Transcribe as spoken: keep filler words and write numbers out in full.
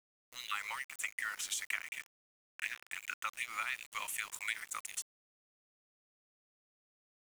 online marketing cursussen kijken. En dat hebben wij ook wel veel gemerkt. Dat is